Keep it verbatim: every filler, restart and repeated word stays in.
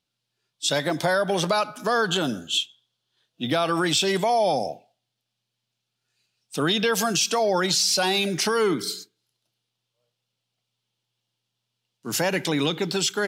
Second parable is about virgins. You got to receive all. Three different stories, same truth. Prophetically, look at the scripture.